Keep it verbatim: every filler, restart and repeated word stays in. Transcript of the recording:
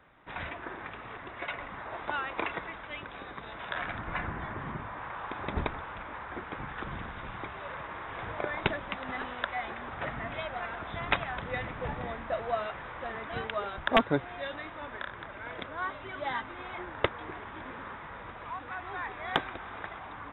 Okay. Yeah.